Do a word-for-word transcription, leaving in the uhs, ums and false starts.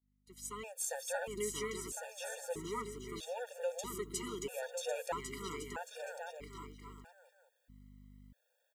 Science Center, New Jersey Centers, and more for fertility m j dot com.